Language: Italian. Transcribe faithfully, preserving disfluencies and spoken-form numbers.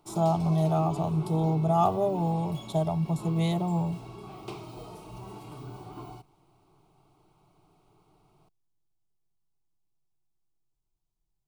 Sa non era tanto bravo o ceh era un po' severo o